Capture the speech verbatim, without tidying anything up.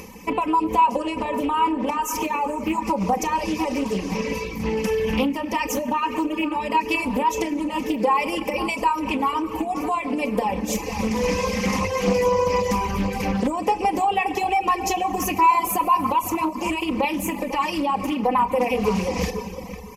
पर ममता बोले वर्धमान ब्लास्ट के आरोपियों को बचा रही है दीदी। इनकम टैक्स विभाग को मिली नोएडा के भ्रष्ट इंजीनियर की डायरी, कई नेताओं के नाम कोड वर्ड में दर्ज। रोहतक में दो लड़कियों ने मनचलों को सिखाया सबक, बस में होती रही बेल्ट से पिटाई, यात्री बनाते रहे वीडियो।